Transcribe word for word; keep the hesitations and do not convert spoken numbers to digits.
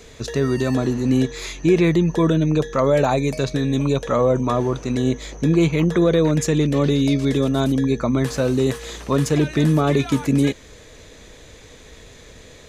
ಅಷ್ಟೇ ವಿಡಿಯೋ ಮಾಡಿದ್ದೀನಿ. ಈ ರೆಡೀಮ್ ಕೋಡು ನಿಮಗೆ ಪ್ರೊವೈಡ್ ಆಗಿದ ತಕ್ಷಣ ನಿಮಗೆ ಪ್ರೊವೈಡ್ ಮಾಡಿಬಿಡ್ತೀನಿ. ನಿಮಗೆ ಎಂಟೂವರೆ ಒಂದ್ಸಲಿ ನೋಡಿ ಈ ವಿಡಿಯೋನ ನಿಮಗೆ ಕಮೆಂಟ್ಸಲ್ಲಿ ಒಂದ್ಸಲಿ ಪಿನ್ ಮಾಡಿ ಕಿತ್ತೀನಿ.